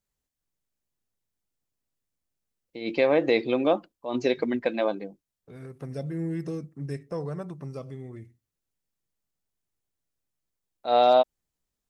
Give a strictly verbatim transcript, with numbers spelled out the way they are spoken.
ठीक है भाई, देख लूंगा। कौन सी रिकमेंड करने वाले हो? अ, पंजाबी मूवी तो देखता होगा ना तू, पंजाबी मूवी?